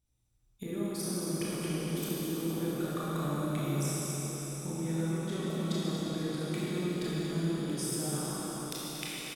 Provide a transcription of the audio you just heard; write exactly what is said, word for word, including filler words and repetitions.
Era omusana omutonotono gusuubirwa okwengako akawungeezi. Omuyaga gujja kuyitibwa ku mulenzi wa kilomita nnya mu buli ssaawa.